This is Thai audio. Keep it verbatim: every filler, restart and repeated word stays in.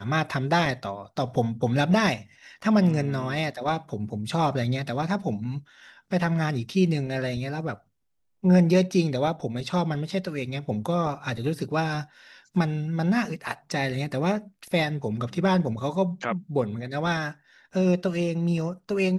สามารถทำได้ต่อต่อผมผมรับได้ ถ้ามัอืนเงินน้อยอะมแต่ว่าผมผมชอบอะไรเงี้ยแต่ว่าถ้าผมไปทำงานอีกที่หนึ่งอะไรเงี้ยแล้วแบบเงินเยอะจริงแต่ว่าผมไม่ชอบมันไม่ใช่ตัวเองเงี้ยผมก็อาจจะรู้สึกว่ามันมันน่าอึดอัดใจอะไรเงี้ยแต่ว่าแฟนผมกับที่บ้านผมเขาก็ครับบ่นเหมือนกันนะว่าเออตัวเองมีตัวเอง